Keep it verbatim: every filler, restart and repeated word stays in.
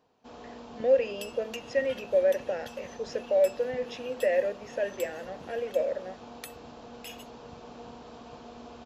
Morì in condizioni di povertà e fu sepolto nel cimitero di Salviano, a Livorno.